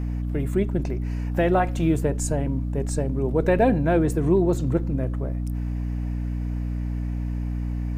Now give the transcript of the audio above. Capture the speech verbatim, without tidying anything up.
very frequently, they like to use that same, that same rule. What they don't know is the rule wasn't written that way.